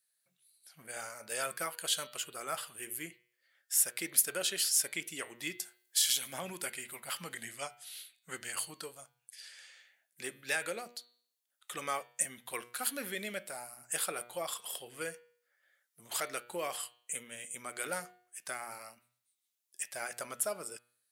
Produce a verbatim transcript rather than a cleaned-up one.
והדייל קרקע שם פשוט הלך והביא שקית, מסתבר שיש שקית ייעודית ששמרנו אותה כי היא כל כך מגניבה ובאיכות טובה לעגלות. כלומר, הם כל כך מבינים את ה... איך הלקוח חווה, במיוחד לקוח עם, עם עגלה, את, ה... את, ה... את המצב הזה.